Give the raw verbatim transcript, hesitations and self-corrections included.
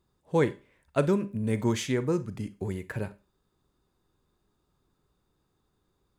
ꯍꯣꯏ, ꯑꯗꯨꯝ ꯅꯦꯒꯣꯁꯤꯌꯦꯕꯜꯕꯨꯗꯤ ꯑꯣꯏꯌꯦ ꯈꯔ꯫